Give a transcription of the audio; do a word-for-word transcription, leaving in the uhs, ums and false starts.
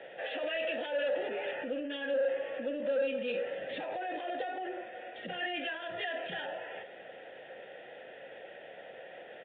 সবাইকে ভালো রাখুন। গুরু নানক, গুরু গোবিন্দ জি সকলে ভালো থাকুন। সারে জাহাঁ সে আচ্ছা।